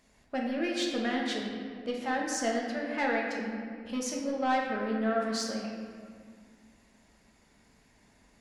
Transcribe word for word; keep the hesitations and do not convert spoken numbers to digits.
When they reached the mansion, they found Senator Harrington pacing the library nervously.